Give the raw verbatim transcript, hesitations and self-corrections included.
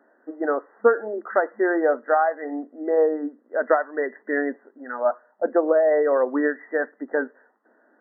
you know, certain criteria of driving may, a driver may experience, you know, a, a delay or a weird shift because